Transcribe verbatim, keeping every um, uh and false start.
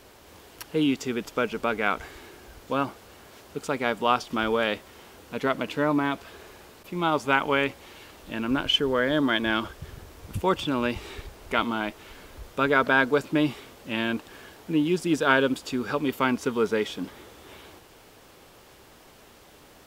Hey YouTube, it's Budget Bug Out. Well, looks like I've lost my way. I dropped my trail map a few miles that way, and I'm not sure where I am right now. Fortunately, got my bug out bag with me, and I'm going to use these items to help me find civilization.